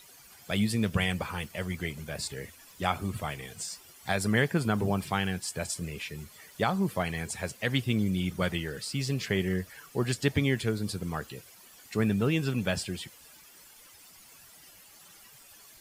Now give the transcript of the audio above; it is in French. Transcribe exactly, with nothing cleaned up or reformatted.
by using the brand behind every great investor, Yahoo Finance. As America's number one finance destination, Yahoo Finance has everything you need, whether you're a seasoned trader or just dipping your toes into the market. Join the millions of investors who